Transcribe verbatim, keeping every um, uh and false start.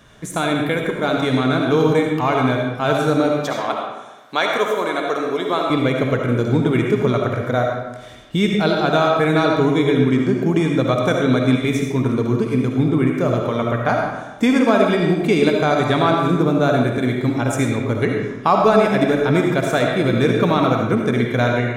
பாகிஸ்தானின் கிழக்கு பிராந்தியமான லோஹரின் ஆளுநர் அர்சமர் ஜமால் மைக்ரோஃபோன் எனப்படும் ஒலிவாங்கில் வைக்கப்பட்டிருந்த குண்டு வெடித்து கொல்லப்பட்டிருக்கிறார். ஈத் அல் அதா பெருநாள் தொழுகைகள் முடிந்து கூடியிருந்த பக்தர்கள் மத்தியில் பேசிக் கொண்டிருந்த போது இந்த குண்டு வெடித்து அவர் கொல்லப்பட்டார். தீவிரவாதிகளின் முக்கிய இலக்காக ஜமால் இருந்து வந்தார் என்று தெரிவிக்கும் அரசியல் நோக்கர்கள் ஆப்கானிய அதிபர் அமீர் கர்சாய்க்கு இவர் நெருக்கமானவர் என்றும் தெரிவிக்கிறார்கள்.